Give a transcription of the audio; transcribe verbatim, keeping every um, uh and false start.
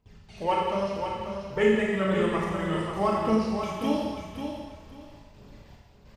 ¿Cuántos? ¿Cuántos? veinte kilómetros más o menos. ¿Cuántos? ¿Cuántos?